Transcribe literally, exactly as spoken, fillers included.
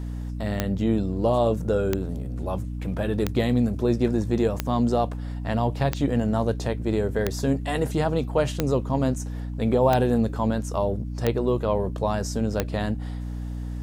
and you love those, you love competitive gaming, then please give this video a thumbs up, and I'll catch you in another tech video very soon. And if you have any questions or comments, then go at it in the comments. I'll take a look, I'll reply as soon as I can.